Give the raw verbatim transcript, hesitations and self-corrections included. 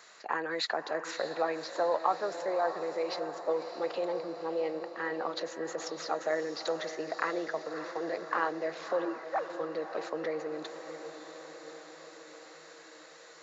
and Irish Guide Dogs for the Blind. So of those three organisations, both My Canine Companion and Autism Assistance Dogs Ireland don't receive any government funding, and they're fully funded by fundraising and